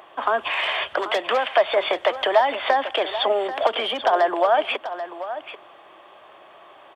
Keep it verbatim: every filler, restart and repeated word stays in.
Hein. Quand elles doivent passer à cet acte-là, elles savent qu'elles sont protégées par la loi.